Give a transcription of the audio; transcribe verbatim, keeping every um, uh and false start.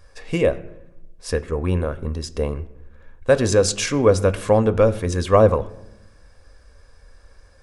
"Here," said Rowena in disdain. "That is as true as that Front de Bœuf is his rival."